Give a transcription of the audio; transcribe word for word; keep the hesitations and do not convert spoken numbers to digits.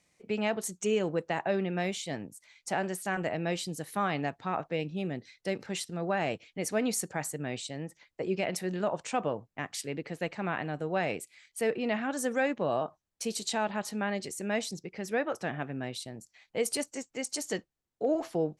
being able to deal with their own emotions, to understand that emotions are fine, they're part of being human, don't push them away. And it's when you suppress emotions that you get into a lot of trouble, actually, because they come out in other ways. So, you know, how does a robot teach a child how to manage its emotions? Because robots don't have emotions. It's just, it's, it's just an awful